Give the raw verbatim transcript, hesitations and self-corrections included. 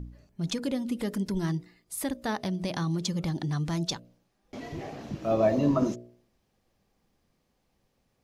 Mojogedang tiga Gentungan, serta M T A Mojogedang enam Bancak. Bahwa ini men